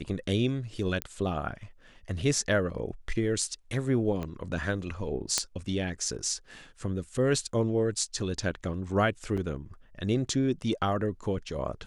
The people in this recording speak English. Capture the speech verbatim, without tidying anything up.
He can aim, he let fly, and his arrow pierced every one of the handle holes of the axes, from the first onwards till it had gone right through them, and into the outer courtyard.